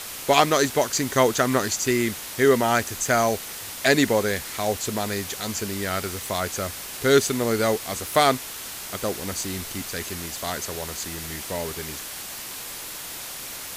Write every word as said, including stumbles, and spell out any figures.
But I'm not his boxing coach, I'm not his team. Who am I to tell anybody how to manage Anthony Yarde as a fighter? Personally though, as a fan, I don't want to see him keep taking these fights. I want to see him move forward in his